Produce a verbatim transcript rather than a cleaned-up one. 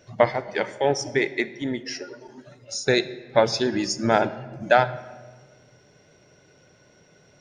Bahati Alphonse B, Eddie Mico C, Patient Bizimana D.